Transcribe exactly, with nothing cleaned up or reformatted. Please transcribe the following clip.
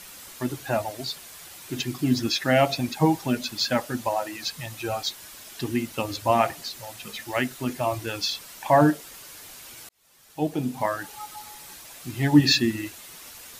for the pedals, which includes the straps and toe clips as separate bodies, and just delete those bodies. So I'll just right click on this part, open part, and here we see